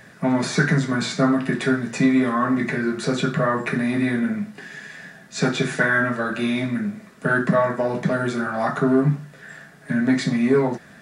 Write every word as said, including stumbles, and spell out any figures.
Almost sickens my stomach to turn the T V on because I'm such a proud Canadian and such a fan of our game and very proud of all the players in our locker room, and it makes me ill.